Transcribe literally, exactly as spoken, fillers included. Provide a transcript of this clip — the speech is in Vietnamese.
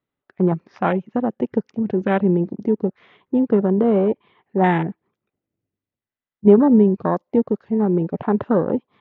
À, nhầm, sorry, rất là tích cực nhưng mà thực ra thì mình cũng tiêu cực. Nhưng cái vấn đề ấy là nếu mà mình có tiêu cực hay là mình có than thở ấy,